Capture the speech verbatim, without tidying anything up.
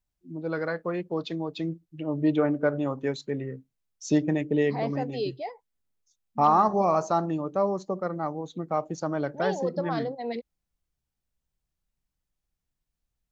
मुझे लग रहा है कोई कोचिंग वोचिंग भी ज्वाइन करनी होती है उसके लिए, सीखने के लिए एक दो ऐसा महीने भी है की। क्या? हाँ, वो आसान नहीं होता वो उसको करना, वो उसमें काफी समय लगता है नहीं वो तो सीखने में। मालूम है।